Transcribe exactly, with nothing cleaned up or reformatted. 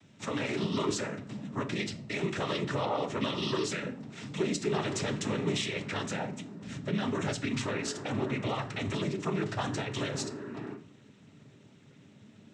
From a loser. Repeat, incoming call from a loser. Please do not attempt to initiate contact. The number has been traced and will be blocked and deleted from your contact list.